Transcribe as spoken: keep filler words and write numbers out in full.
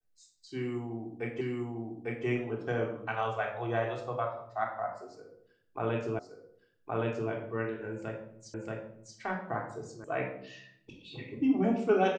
to a to a game with him, and I was like, "Oh, yeah, I just got back from track practice, and my legs are like my legs are, like, burning," and he's like, "It's like, it's track practice, man." Like, he went for that